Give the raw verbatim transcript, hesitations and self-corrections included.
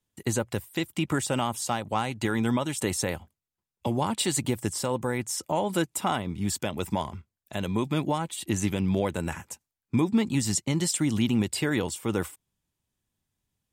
is up to fifty percent off site-wide during their Mother's Day sale. A watch is a gift that celebrates all the time you spent with Mom. And a Movement watch is even more than that. Movement uses industry-leading materials for their